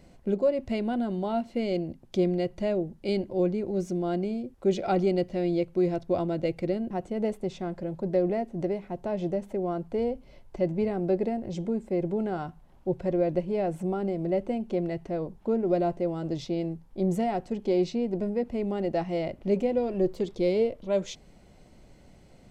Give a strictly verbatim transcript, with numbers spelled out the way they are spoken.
Li gorî peymana mafên kêmnetew ên olî û zimanî ku ji aliyê netewên Yekbûyî hatibû amadekirin, hatiye destnîşankirin ku dewlet divê heta ji destê wan tê tedbîran bigirin ji bo fêrbûna û perwerdehiya zimanê miletên kêmnetew ku li welatê wan dijîn. Îmzaya Tirkiyeyê jî di bin vê peymanê de heye. Li gelo li Tirkiyeyê rewş